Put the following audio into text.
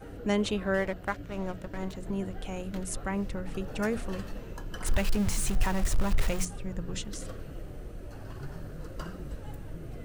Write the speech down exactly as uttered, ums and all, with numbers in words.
Then she heard a crackling of the branches near the cave and sprang to her feet joyfully, expecting to see Cannock's black face through the bushes.